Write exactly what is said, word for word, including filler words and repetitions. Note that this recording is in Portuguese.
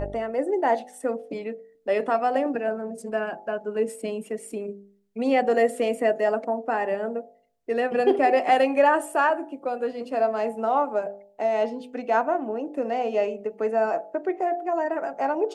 tem a mesma idade que seu filho. Daí eu tava lembrando assim, da, da adolescência, assim, minha adolescência dela comparando. E lembrando que era, era engraçado que quando a gente era mais nova, é, a gente brigava muito, né? E aí depois ela. Foi porque, porque ela era, era muito